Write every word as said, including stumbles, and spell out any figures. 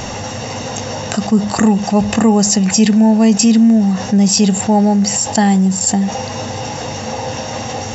Какой круг вопросов, дерьмовое дерьмо на дерьмовом станется.